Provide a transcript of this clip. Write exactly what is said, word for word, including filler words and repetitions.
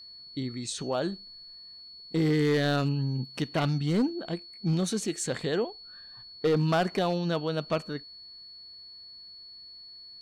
y visual. Eh, um, que también, hay, no sé si exagero, eh, marca una buena parte de